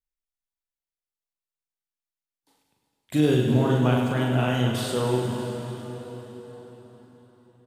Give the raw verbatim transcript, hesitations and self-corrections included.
Good morning, my friend. I am so